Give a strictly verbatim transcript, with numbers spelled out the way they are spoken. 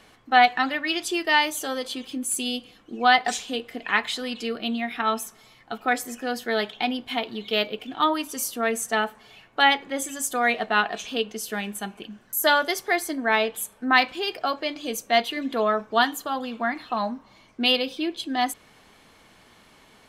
But I'm going to read it to you guys so that you can see what a pig could actually do in your house. Of course, this goes for like any pet you get. It can always destroy stuff. But this is a story about a pig destroying something. So this person writes, my pig opened his bedroom door once while we weren't home, made a huge mess.